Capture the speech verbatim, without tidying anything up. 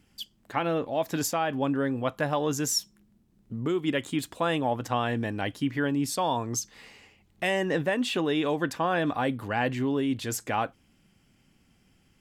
kind of off to the side wondering what the hell is this movie that keeps playing all the time and I keep hearing these songs. And eventually, over time, I gradually just got